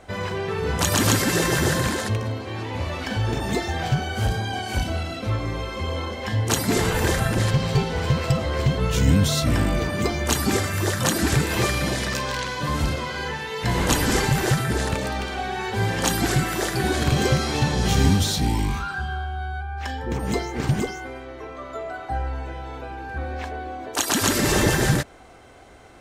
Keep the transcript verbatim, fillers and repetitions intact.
Juicy. Juicy.